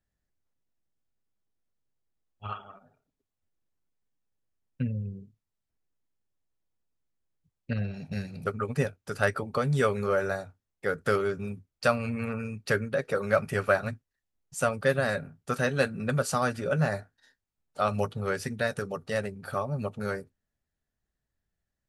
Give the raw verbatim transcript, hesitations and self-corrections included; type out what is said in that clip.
Ờ. Ừm, ừm, ừm, đúng đúng thiệt, tôi thấy cũng có nhiều người là kiểu từ trong trứng đã kiểu ngậm thìa vàng ấy, xong cái là tôi thấy là nếu mà soi giữa là ờ, một người sinh ra từ một gia đình khó và một người